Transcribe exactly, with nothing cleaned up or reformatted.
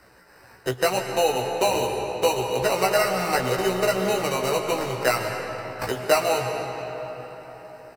Estamos todos, todos, todos, o sea, una gran mayoría, un gran número de los dominicanos, estamos